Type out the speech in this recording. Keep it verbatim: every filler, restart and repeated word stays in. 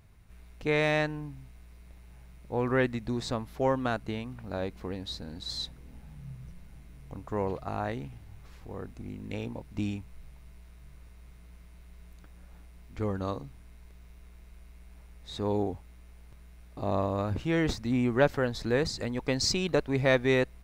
can already do some formatting, like for instance control I for the name of the journal. So uh, here's the reference list, and you can see that we have it